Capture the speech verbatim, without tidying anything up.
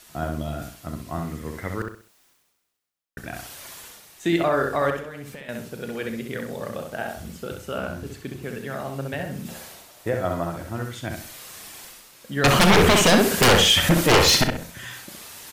I'm uh, I'm on the recovery now. See, our, our adoring fans have been waiting to hear more about that, and so it's uh, it's good to hear that you're on the mend. Yeah, I'm uh, one hundred percent. You're one hundred percent? Ish. Ish.